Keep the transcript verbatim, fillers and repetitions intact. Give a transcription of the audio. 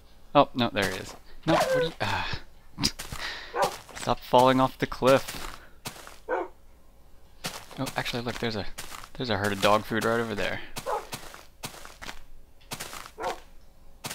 Oh, no, there he is. No, what are you... Ah. Stop falling off the cliff. Oh, actually, look, there's a there's a herd of dog food right over there.